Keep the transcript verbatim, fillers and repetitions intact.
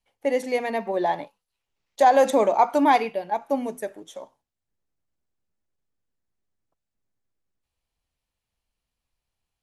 फिर इसलिए मैंने बोला नहीं। चलो छोड़ो, अब तुम्हारी टर्न, अब तुम मुझसे पूछो।